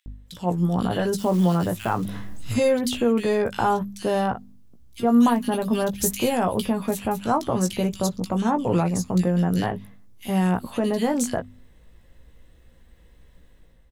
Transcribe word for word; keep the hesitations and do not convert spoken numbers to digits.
tolv månader eller tolv månader fram. Hur tror du att eh, ja, marknaden kommer att prestera, och kanske framförallt om vi ska rikta oss mot de här bolagen som du nämner eh, generellt sett?